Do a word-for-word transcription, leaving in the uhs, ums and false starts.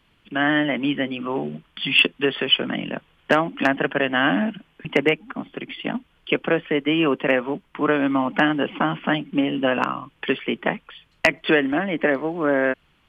la mise à niveau du, de ce chemin-là. Donc, l'entrepreneur, Québec Construction, qui a procédé aux travaux pour un montant de cent cinq mille dollars plus les taxes. Actuellement, les travaux euh,